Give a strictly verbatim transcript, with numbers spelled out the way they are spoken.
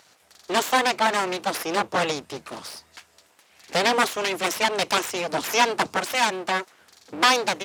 no son económicos sino políticos. Tenemos una inflación de casi doscientos por ciento, veinte